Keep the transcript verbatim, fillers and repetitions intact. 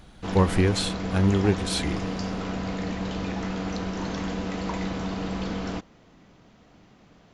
Orpheus and Eurydice.